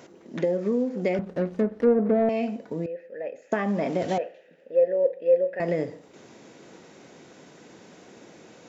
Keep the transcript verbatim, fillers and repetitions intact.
the roof, there's a circle there with like sun like that, right? Yellow, yellow color.